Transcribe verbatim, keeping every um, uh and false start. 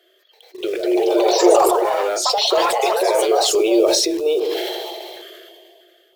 Durante la tercera jornada, Jack encaraba a su ídolo a Sydney